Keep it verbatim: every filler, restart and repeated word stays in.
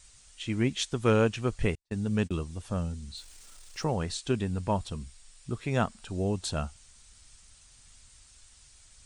She reached the verge of a pit in the middle of the ferns. Troy stood in the bottom, looking up towards her.